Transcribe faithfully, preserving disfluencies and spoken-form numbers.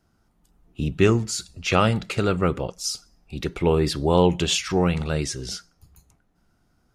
He builds giant killer robots. He deploys world-destroying lasers.